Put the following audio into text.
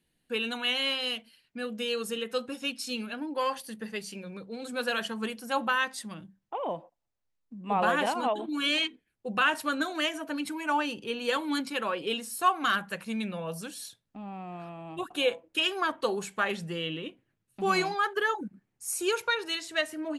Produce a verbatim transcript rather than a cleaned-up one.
Ele não é, meu Deus, ele é todo perfeitinho. Eu não gosto de perfeitinho. Um dos meus heróis favoritos é o Batman. Oh, O mas Batman legal. não é, o Batman não é exatamente um herói. Ele é um anti-herói. Ele só mata criminosos Hum, porque quem matou os pais dele foi um uhum. ladrão. Se os pais dele tivessem